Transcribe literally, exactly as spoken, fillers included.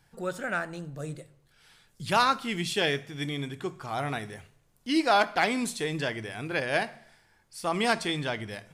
ಕೋಸ್ಕರ ನಿಂಗೆ ಬೈದೆ. ಯಾಕೆ ಈ ವಿಷಯ ಎತ್ತಿದ್ದೀನಿ ಅನ್ನೋದಕ್ಕೂ ಕಾರಣ ಇದೆ. ಈಗ ಟೈಮ್ಸ್ ಚೇಂಜ್ ಆಗಿದೆ, ಅಂದರೆ ಸಮಯ ಚೇಂಜ್ ಆಗಿದೆ.